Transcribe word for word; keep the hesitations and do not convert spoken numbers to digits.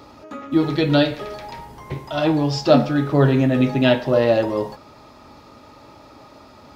You have a good night. I will stop the recording, and anything I play, I will